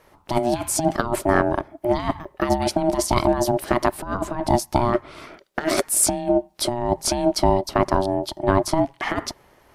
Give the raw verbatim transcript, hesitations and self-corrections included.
Deine jetzigen Aufnahme, ne? Also ich nehme das ja immer so Freitag vor, heute ist der achtzehnter zehnter zweitausendneunzehn, hat